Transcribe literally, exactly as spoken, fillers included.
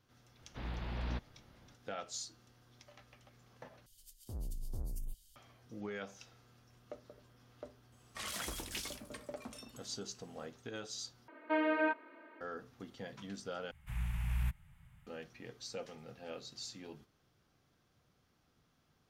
That's with a system like this, where we can't use that in an I P X seven that has a sealed